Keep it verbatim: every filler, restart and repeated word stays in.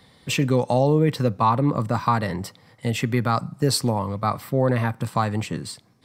It should go all the way to the bottom of the hot end, and it should be about this long, about four and a half to five inches.